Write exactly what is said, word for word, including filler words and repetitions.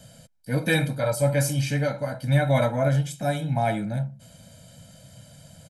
Eu tento, cara, só que assim, chega que nem agora. Agora a gente tá em maio, né?